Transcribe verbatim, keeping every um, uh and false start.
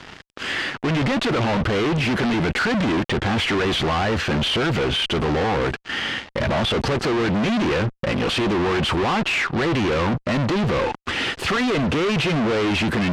When you get to the home page, you can leave a tribute to Pastor Ray's life and service to the Lord. And also click the word Media, and you'll see the words Watch, Radio, and Devo. Three engaging ways you can